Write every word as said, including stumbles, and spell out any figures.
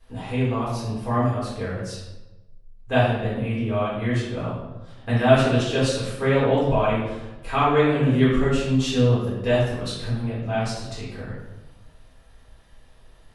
and haylofts and farmhouse garrets. That had been eighty-odd years ago, and now she was just a frail old body, cowering under the approaching chill of the death that was coming at last to take her.